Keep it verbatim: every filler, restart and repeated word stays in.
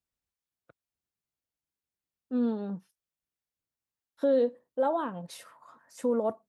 อืมคือระหว่างชูชูรส